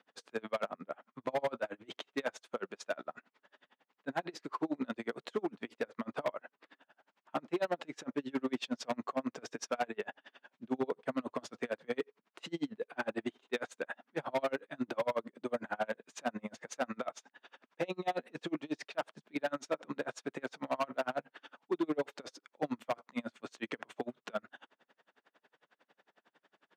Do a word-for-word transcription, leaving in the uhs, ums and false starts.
varandra. Vad är viktigast för beställaren? Den här diskussionen tycker jag är otroligt viktig att man tar. Hanterar man till exempel Eurovision Song Contest i Sverige, då kan man nog konstatera att vi har, tid är det viktigaste. Vi har en dag då den här sändningen ska sändas. Pengar är troligtvis kraftigt begränsat om det är S V T som har det här, och då är det oftast omfattningen som får stryka på foten.